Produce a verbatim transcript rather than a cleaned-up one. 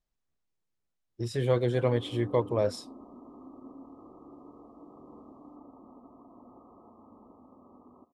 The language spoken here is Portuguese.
E você joga geralmente de qual classe?